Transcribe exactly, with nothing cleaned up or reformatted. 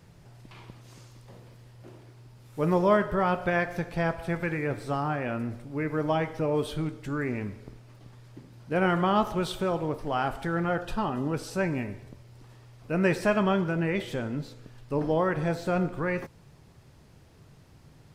When the Lord brought back the captivity of Zion, we were like those who dream. Then our mouth was filled with laughter and our tongue with singing. Then they said among the nations, the Lord has done great things.